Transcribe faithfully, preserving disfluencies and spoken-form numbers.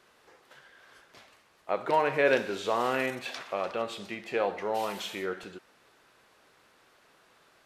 I've gone ahead and designed, uh, done some detailed drawings here to